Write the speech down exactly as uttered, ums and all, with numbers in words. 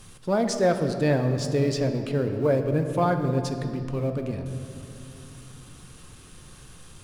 Flagstaff was down, the stays having carried away, but in five minutes it could be put up again.